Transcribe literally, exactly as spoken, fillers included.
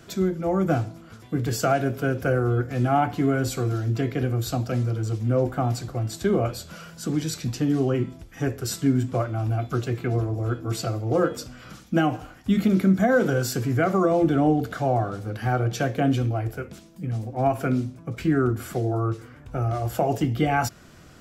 to ignore them. We've decided that they're innocuous or they're indicative of something that is of no consequence to us. So we just continually hit the snooze button on that particular alert or set of alerts. Now, you can compare this if you've ever owned an old car that had a check engine light that, you know, often appeared for uh, a faulty gas.